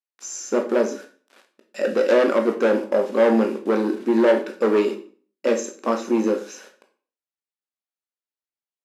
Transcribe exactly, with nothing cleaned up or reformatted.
surplus at the end of the term of government will be locked away as past reserves.